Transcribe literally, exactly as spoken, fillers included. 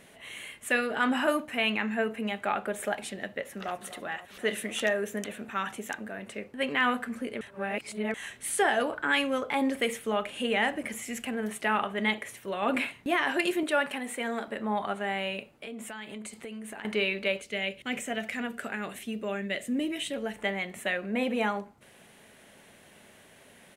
So I'm hoping, I'm hoping I've got a good selection of bits and bobs to wear for the different shows and the different parties that I'm going to. I think now we're completely worked, you know. So I will end this vlog here because this is kind of the start of the next vlog. Yeah, I hope you've enjoyed kind of seeing a little bit more of a insight into things that I do day to day. Like I said, I've kind of cut out a few boring bits and maybe I should have left them in, so maybe I'll